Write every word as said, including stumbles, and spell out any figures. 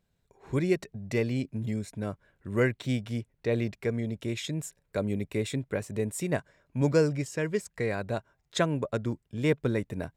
Hurriyet daily ꯅ꯭ꯌꯨꯁꯅ ꯔꯨꯔꯀꯤꯒꯤ telecommunications communication ꯄ꯭ꯔꯁꯤꯗꯦꯟꯁꯤꯅ ꯃꯨꯘꯜꯒꯤ service ꯀꯌꯥꯗ ꯆꯪꯕ ꯑꯗꯨ ꯂꯦꯞꯄ ꯂꯩꯇꯅ